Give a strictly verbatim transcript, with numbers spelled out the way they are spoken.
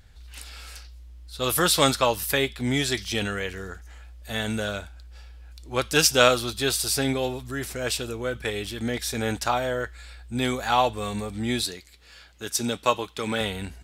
So the first one's called Fake Music Generator, and uh, what this does with just a single refresh of the web page, it makes an entire new album of music that's in the public domain.